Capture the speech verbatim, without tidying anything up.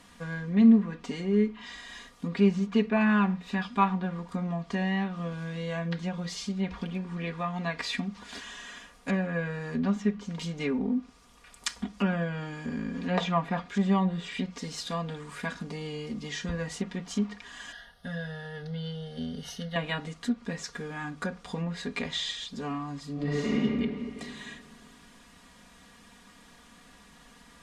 euh, mes nouveautés. Donc n'hésitez pas à me faire part de vos commentaires euh, et à me dire aussi les produits que vous voulez voir en action euh, dans ces petites vidéos. Euh, là je vais en faire plusieurs de suite, histoire de vous faire des, des choses assez petites. Euh, mais essayez de les regarder toutes parce qu'un code promo se cache dans une de ces vidéos.